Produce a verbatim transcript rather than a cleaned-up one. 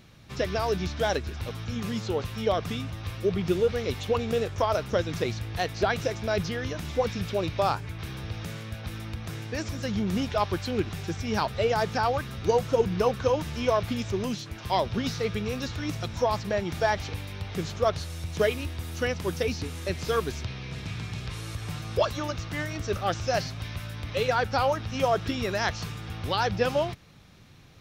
technology strategist of eResource E R P, will be delivering a twenty minute product presentation at GITEX Nigeria twenty twenty-five. This is a unique opportunity to see how A I-powered, low-code, no-code E R P solutions are reshaping industries across manufacturing, construction, trading, transportation, and services. What you'll experience in our session: A I-powered E R P in action, live demo,